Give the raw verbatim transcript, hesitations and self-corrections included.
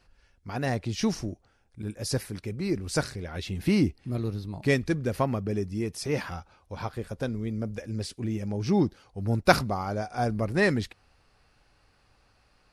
معناها كي نشوفوا للأسف الكبير الوسخ اللي عايشين فيه كان تبدأ فما بلديات صحيحة وحقيقة وين مبدأ المسؤولية موجود ومنتخبة على البرنامج